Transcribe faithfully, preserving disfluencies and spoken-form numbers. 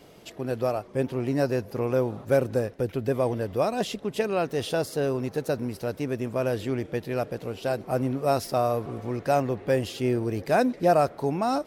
cu Hunedoara pentru linia de troleu verde pentru Deva Hunedoara și cu celelalte șase unități administrative din Valea Jiului, Petrila, Petroșani, Aninasa, Vulcan, Lupen și Uricani. Iar acum